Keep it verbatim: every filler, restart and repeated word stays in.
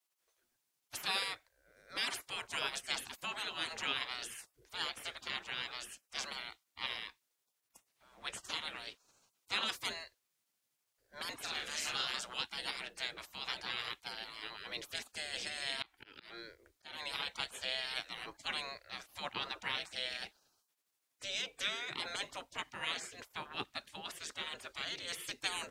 So, motorsport drivers, especially Formula One drivers, like supercar drivers, doesn't matter uh, which category, they'll often mentally visualise what they're going to do before they go out there. You know, I'm in fifth gear here, I'm getting the apex here, then I'm putting a foot on the brake here. Do you do a mental preparation for what the course is going to be? Do you sit there and